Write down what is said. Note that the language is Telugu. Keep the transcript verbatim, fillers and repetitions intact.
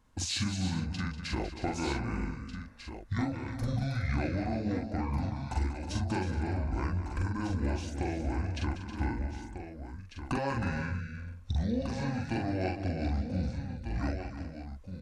చిగురించి చెప్పగానే ఎప్పుడు ఎవరో ఒకళ్ళు ఖచ్చితంగా వెంటనే వస్తావని చెప్పారు. కానీ రోజుల తర్వాత వరకు